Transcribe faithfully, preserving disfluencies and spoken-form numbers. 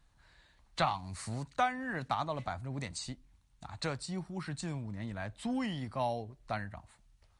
涨幅单日达到了百分之五点七啊，这几乎是近五年以来最高单日涨幅。